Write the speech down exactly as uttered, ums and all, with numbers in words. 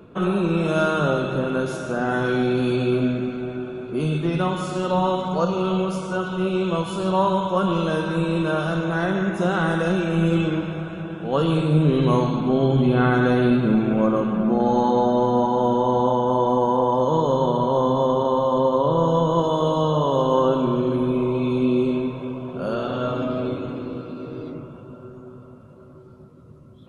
إياك نستعين اهدنا الصراط المستقيم صراط الذين أنعمت عليهم غير المغضوب عليهم ولا الضالين آمين.